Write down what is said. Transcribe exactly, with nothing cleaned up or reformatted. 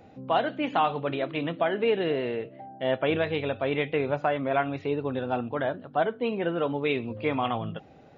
பருத்தி சாகுபடி அப்படின்னு பல்வேறு பயிர் வகைகளை பயிரிட்டு விவசாயம் வேளாண்மை செய்து கொண்டிருந்தாலும் கூட பருத்திங்கிறது ரொம்பவே முக்கியமான ஒன்று.